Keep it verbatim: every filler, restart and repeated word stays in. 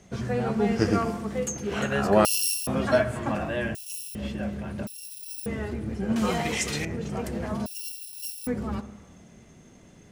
Yeah, there's wow. I was back from out of there and shit I've gone down. Yeah.